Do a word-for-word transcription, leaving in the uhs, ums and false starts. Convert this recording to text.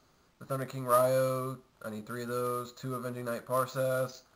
The Thunder King Ryo, I need three of those. Two Avenging Knight Parsas.